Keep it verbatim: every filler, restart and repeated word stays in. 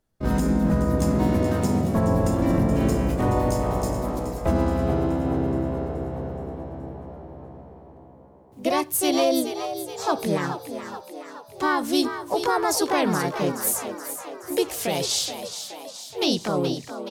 Grazzi lil Hopla, Pavi u Pama Supermarkets, Big Fresh, Maple.